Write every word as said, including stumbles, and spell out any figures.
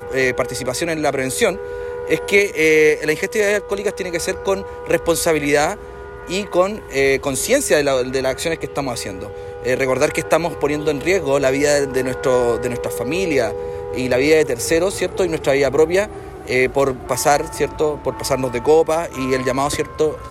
eh, participación en la prevención es que eh, la ingesta de bebidas alcohólicas tiene que ser con responsabilidad y con eh, conciencia de, la, de las acciones que estamos haciendo. Eh, recordar que estamos poniendo en riesgo la vida de, nuestro, de nuestra familia y la vida de terceros, ¿cierto? Y nuestra vida propia eh, por pasar, ¿cierto? Por pasarnos de copa y el llamado, ¿cierto?